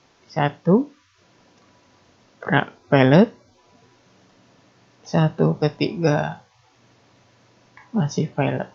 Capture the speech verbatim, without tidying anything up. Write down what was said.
satu pelet, satu ketiga masih violet.